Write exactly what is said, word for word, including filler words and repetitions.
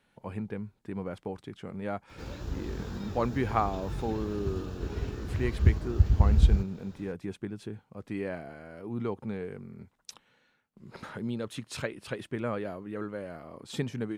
at hente dem. Det må være sportsdirektøren. Jeg, Brøndby har fået flere expected points, end, end de, har, de har spillet til, og det er udelukkende i min optik tre, tre spillere, og jeg, jeg vil være sindssygt nervøs,